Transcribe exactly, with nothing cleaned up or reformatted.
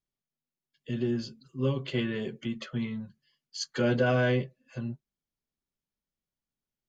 It is located between Skudai and